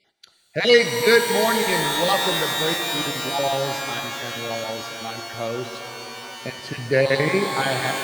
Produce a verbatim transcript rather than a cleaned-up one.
Hey, good morning and welcome to Breaking Walls. I'm Ken Walls and I'm your host. And today I have